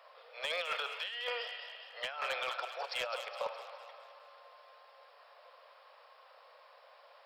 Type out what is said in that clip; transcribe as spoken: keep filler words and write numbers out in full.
നിങ്ങളുടെ ദീൻ ഞാൻ നിങ്ങൾക്ക് പൂർത്തിയാക്കി തന്നു.